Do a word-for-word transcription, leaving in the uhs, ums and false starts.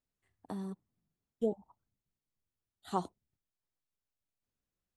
啊、有，好。